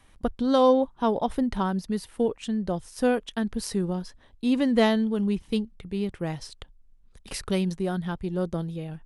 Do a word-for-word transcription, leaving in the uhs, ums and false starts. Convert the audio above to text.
But lo, how oftentimes misfortune doth search and pursue us, even then when we think to be at rest," exclaims the unhappy Laudonnière.